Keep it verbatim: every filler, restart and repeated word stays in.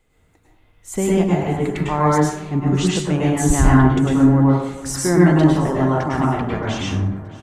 Sega added guitars and pushed the band's sound into a more experimental electronic direction.